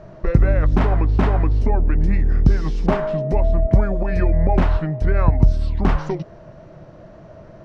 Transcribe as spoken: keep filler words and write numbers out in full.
That ass stomach, stomach serving heat. Hitting switches, busting three-wheel motion down the street. So